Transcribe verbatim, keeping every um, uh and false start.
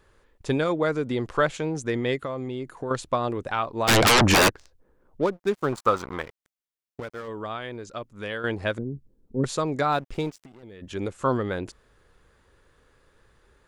to know whether the impressions they make on me correspond with outlying objects. What difference does it make whether Orion is up there in heaven, or some god paints the image in the firmament?